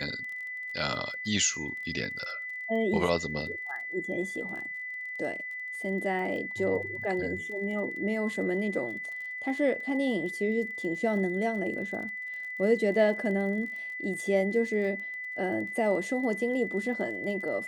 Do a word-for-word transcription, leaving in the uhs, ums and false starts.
呃艺术一点的，嗯，我不知道怎么。以前喜欢，对，现在就我感觉是没有没有什么那种，它是看电影其实是挺需要能量的一个事儿，我就觉得可能以前就是呃，在我生活经历不是很那个